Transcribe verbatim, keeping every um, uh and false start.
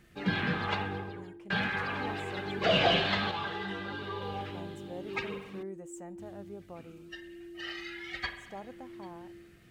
Runs vertically through the center of your body. Start at the heart